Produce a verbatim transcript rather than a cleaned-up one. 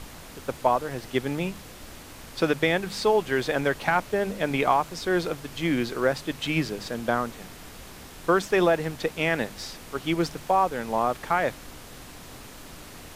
that the Father has given me?" So the band of soldiers and their captain and the officers of the Jews arrested Jesus and bound him. First they led him to Annas, for he was the father-in-law of Caiaphas.